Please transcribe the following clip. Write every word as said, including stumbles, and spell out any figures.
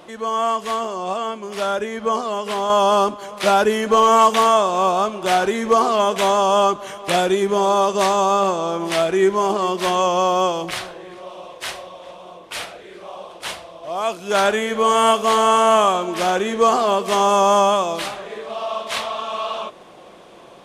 Garip ağam, garip ağam, garip ağam, garip ağam, garip ağam, garip ağam. Ah garip ağam, garip ağam.